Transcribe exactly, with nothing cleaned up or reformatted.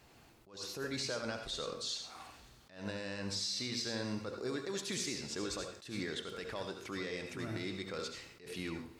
was thirty-seven episodes. And then season, but it was, it was two seasons. It was like two years, but they called it three A and three B right. because if you